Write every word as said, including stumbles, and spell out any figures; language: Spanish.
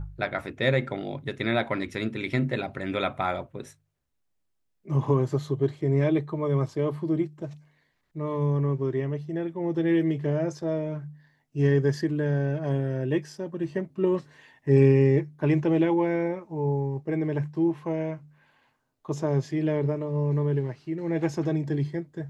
la cafetera y como ya tiene la conexión inteligente, la prendo, la apaga, pues. Ojo, eso es súper genial, es como demasiado futurista. No, no podría imaginar cómo tener en mi casa y eh, decirle a a Alexa, por ejemplo, eh, caliéntame el agua o préndeme la estufa, cosas así, la verdad no, no me lo imagino, una casa tan inteligente.